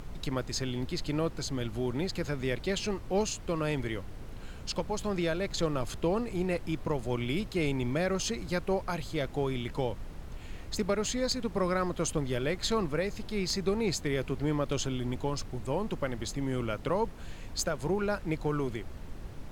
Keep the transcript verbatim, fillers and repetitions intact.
κύμα της ελληνικής κοινότητας Μελβούρνης και θα διαρκέσουν ως τον Νοέμβριο. Σκοπός των διαλέξεων αυτών είναι η προβολή και η ενημέρωση για το αρχαιακό υλικό. Στην παρουσίαση του προγράμματος των διαλέξεων βρέθηκε η συντονίστρια του Τμήματος Ελληνικών Σπουδών του Πανεπιστημίου Λατρόμπ, Σταυρούλα Νικολούδη.